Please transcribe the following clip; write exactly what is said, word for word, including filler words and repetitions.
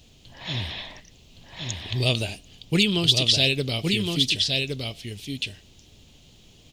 Love that. What are you most Love excited that. about? What are you most future? excited about for your future?